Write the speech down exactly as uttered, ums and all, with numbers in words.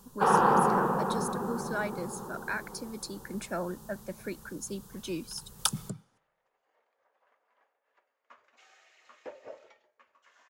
Whistlers have adjustable sliders for activity control of the frequency produced.